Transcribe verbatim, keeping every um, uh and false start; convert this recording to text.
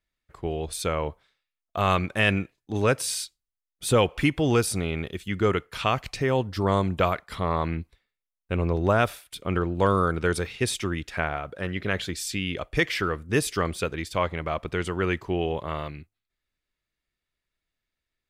Cool. So, um, and let's, so people listening, if you go to cocktail drum dot com, then on the left under Learn, there's a history tab, and you can actually see a picture of this drum set that he's talking about. But there's a really cool, um,